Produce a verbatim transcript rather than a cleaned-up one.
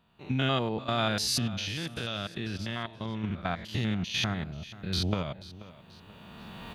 No, uh, Syngenta is now owned by Kim China as well.